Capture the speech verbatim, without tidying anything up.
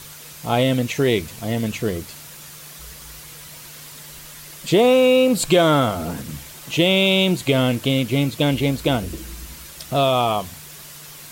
I am intrigued. I am intrigued. James Gunn. James Gunn. James Gunn. James Gunn. Uh,